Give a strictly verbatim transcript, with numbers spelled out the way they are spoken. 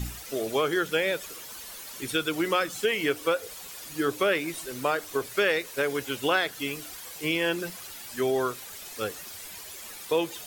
for? Well, here's the answer. He said that we might see your, fa- your face and might perfect that which is lacking in your faith. Folks,